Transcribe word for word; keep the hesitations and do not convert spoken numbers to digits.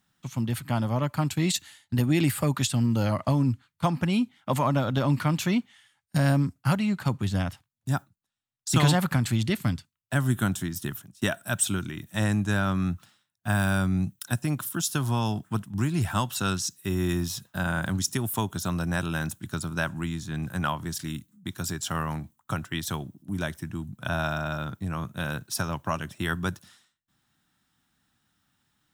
from different kind of other countries, and they really focused on their own company of their, their own country. Um, how do you cope with that? Yeah, so because every country is different. Every country is different. Yeah, absolutely. And um, um, I think first of all, what really helps us is, uh, and we still focus on the Netherlands because of that reason, and obviously because it's our own country, so we like to do, uh, you know, uh, sell our product here, but.